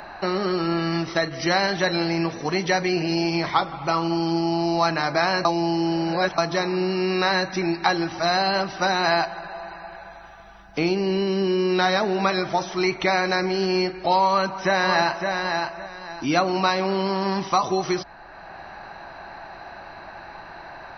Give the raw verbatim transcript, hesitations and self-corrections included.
ثجاجا لنخرج به حبا ونباتا وجنات ألفافا إن يوم الفصل كان ميقاتا يوم ينفخ في